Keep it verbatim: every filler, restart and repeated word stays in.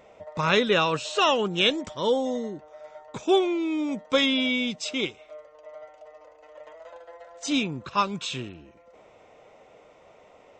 白了少年头，空悲切。靖康耻。